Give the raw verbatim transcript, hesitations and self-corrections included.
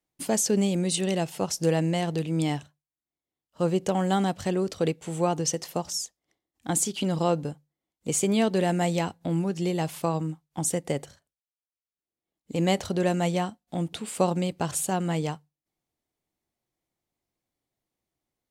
façonner et mesurer la force de la mer de lumière, revêtant l'un après l'autre les pouvoirs de cette force, ainsi qu'une robe, les seigneurs de la Maya ont modelé la forme en cet être. Les maîtres de la Maya ont tout formé par sa Maya.